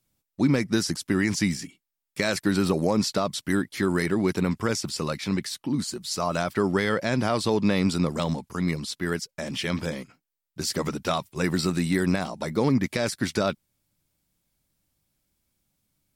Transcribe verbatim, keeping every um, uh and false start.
We make this experience easy. Caskers is a one-stop spirit curator with an impressive selection of exclusive, sought-after, rare, and household names in the realm of premium spirits and champagne. Discover the top flavors of the year now by going to caskers dot com.